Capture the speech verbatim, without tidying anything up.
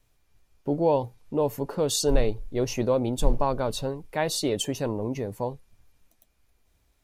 不过，诺福克市内有许多民众报告称该市也出现了龙卷风。